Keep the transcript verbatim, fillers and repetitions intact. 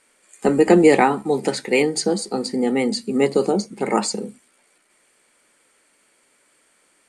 També canviarà moltes creences, ensenyaments i mètodes de Russell.